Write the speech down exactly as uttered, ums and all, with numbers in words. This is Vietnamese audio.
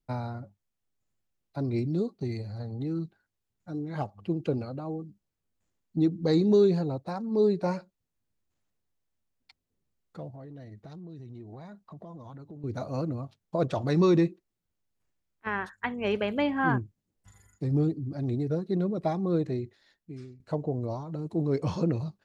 À, anh nghĩ nước thì hình như anh đã học chương trình ở đâu như bảy mươi hay là tám mươi ta? Câu hỏi này tám mươi thì nhiều quá, không có ngõ để con người ta ở nữa. Thôi anh chọn bảy mươi đi. À, anh nghĩ bảy mươi ha. Ừ, bảy mươi, anh nghĩ như thế. Chứ nếu mà tám mươi thì, thì không còn ngõ để con người ở nữa.